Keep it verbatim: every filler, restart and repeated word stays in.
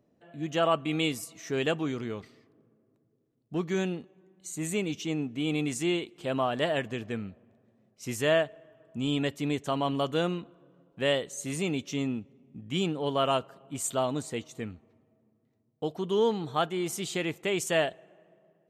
Yüce Rabbimiz şöyle buyuruyor: Bugün sizin için dininizi kemale erdirdim. Size nimetimi tamamladım ve sizin için din olarak İslam'ı seçtim. Okuduğum hadisi şerifte ise